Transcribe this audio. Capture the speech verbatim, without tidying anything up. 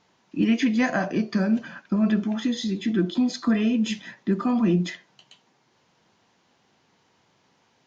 Il étudia à Eton avant de poursuivre ses études au King's College de Cambridge.